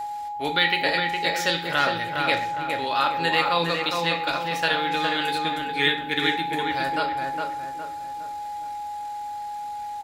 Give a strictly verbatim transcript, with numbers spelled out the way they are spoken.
वो बेटे का एक्सेल खराब है, ठीक है ठीक है। तो आपने देखा होगा पिछले काफी सारे वीडियो में मैंने उसको ग्रेविटी को उठाया था